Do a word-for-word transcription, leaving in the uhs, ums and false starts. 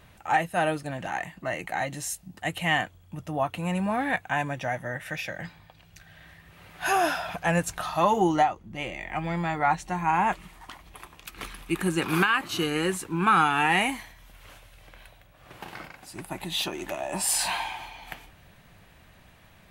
I thought I was gonna die. Like, I just, I can't with the walking anymore. I'm a driver for sure. And it's cold out there. I'm wearing my Rasta hat because it matches my, let's see if I can show you guys.